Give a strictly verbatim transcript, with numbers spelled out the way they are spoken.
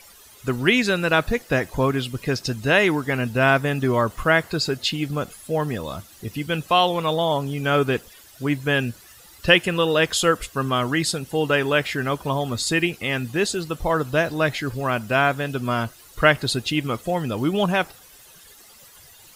The reason that I picked that quote is because today we're going to dive into our practice achievement formula. If you've been following along, you know that we've been taking little excerpts from my recent full-day lecture in Oklahoma City, and this is the part of that lecture where I dive into my practice achievement formula. We won't have